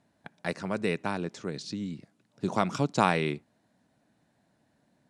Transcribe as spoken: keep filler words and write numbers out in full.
ไอ้คำว่า data literacy คือความเข้าใจ